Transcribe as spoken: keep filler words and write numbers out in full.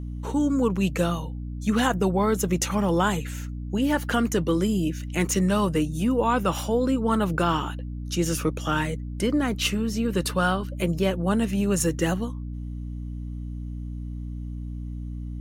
whom would we go? You have the words of eternal life. We have come to believe and to know that you are the Holy One of God. Jesus replied, Didn't I choose you, the twelve, and yet one of you is a devil?